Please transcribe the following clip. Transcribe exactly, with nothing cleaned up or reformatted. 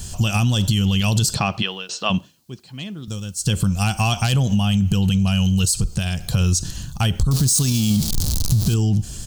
Like, I'm like you, like I'll just copy a list. Um, with Commander though, that's different. I I, I don't mind building my own list with that because I purposely build